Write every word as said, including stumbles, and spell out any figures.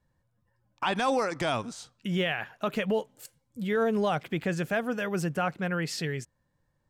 I know where it goes. Yeah. Okay, well, you're in luck, because if ever there was a documentary series